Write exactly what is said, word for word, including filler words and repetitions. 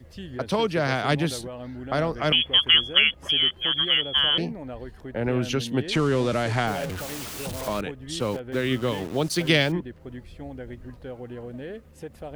I told you I had. I just, I don't, I don't. And it was just material that I had on it. So there you go. Once again.